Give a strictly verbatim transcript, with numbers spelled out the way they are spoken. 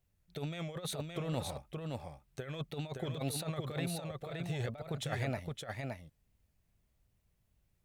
ତୁମେ ମୋର ଶତ୍ରୁ ନୁହ ଶତ୍ରୁ ନୁହ ତେଣୁ ତୁମକୁ ଦଂଶନ କରି ମୁଁ ଅପରାଧୀ ହେବାକୁ ଚାହେଁ ନାହିଁ।